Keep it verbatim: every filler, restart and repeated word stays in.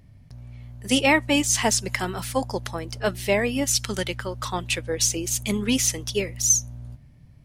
The airbase has become a focal point of various political controversies in recent years.